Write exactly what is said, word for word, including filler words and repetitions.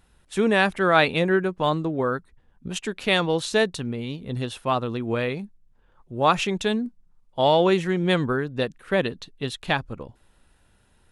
Soon after I entered upon the work, Mister Campbell said to me in his fatherly way, "Washington, always remember that credit is capital."